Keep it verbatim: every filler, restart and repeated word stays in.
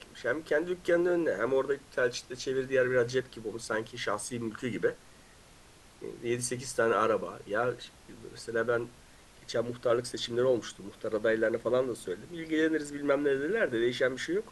Hem kendi dükkanının önüne hem orada Telçit'te çevirdiği yer biraz cep gibi olmuş. Sanki şahsi mülkü gibi. yedi sekiz tane araba. Ya mesela ben geçen muhtarlık seçimleri olmuştu. Muhtar adaylarına falan da söyledim. İlgileniriz bilmem ne dediler de değişen bir şey yok.